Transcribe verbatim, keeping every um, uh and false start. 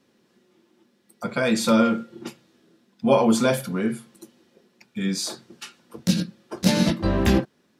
Okay, so what I was left with is